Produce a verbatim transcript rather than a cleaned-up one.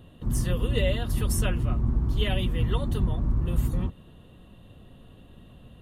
se ruèrent sur Salvat, qui arrivait lentement, le front